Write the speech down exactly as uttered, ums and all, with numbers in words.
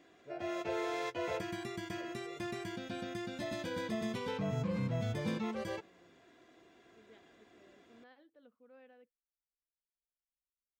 Al final, te lo juro, era de